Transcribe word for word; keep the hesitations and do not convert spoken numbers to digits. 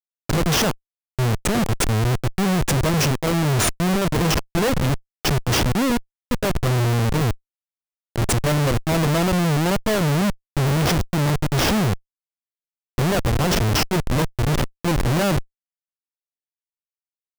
בבקשה, כן, אתם מצדם של כל מנסים ואשכולוגים שתשמעים את המנהלים. מצדם מראה למעלה ממיליון פעמים במשך כמה חודשים. הנה הדבר שמשקיע לא צריך לקרוא עליו.